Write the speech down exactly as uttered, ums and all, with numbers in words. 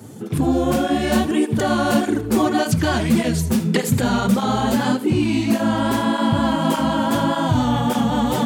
Voy a gritar por las calles de esta maravilla.